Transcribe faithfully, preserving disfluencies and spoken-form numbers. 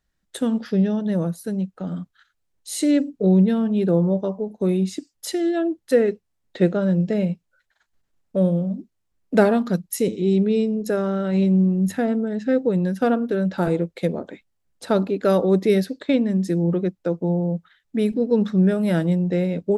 이천구 년에 왔으니까 십오 년이 넘어가고 거의 십칠 년째 돼가는데, 어, 나랑 같이 이민자인 삶을 살고 있는 사람들은 다 이렇게 말해. 자기가 어디에 속해 있는지 모르겠다고. 미국은 분명히 아닌데